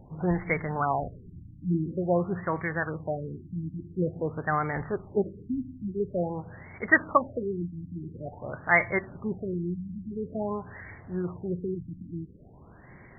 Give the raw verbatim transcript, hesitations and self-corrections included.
painstaking way. The, the way he filters everything, the basic elements. It, it keeps everything. It just pokes the way you get close. I, it's decent everything. You see things.